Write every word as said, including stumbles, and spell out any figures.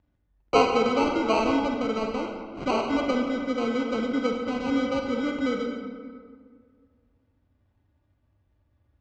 ఆ తరువాత వారాంతం తర్వాత షాపులో పనిచేసే వాళ్ళు తనకి వస్తారా లేదా తెలియట్లేదు.